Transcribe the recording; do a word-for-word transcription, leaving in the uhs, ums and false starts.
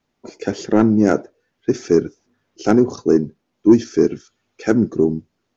Cellraniad, rhifffyrdd, llanuwchlyn, dwyffurf, cefngrwm.